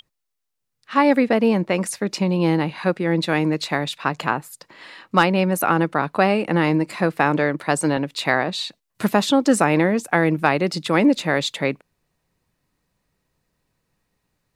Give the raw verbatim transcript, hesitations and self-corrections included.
Hi, everybody, and thanks for tuning in. I hope you're enjoying the Cherish podcast. My name is Anna Brockway, and I am the co-founder and president of Cherish. Professional designers are invited to join the Cherish trade